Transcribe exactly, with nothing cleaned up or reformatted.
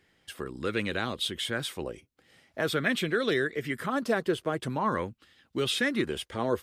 for living it out successfully. As I mentioned earlier, if you contact us by tomorrow, we'll send you this powerful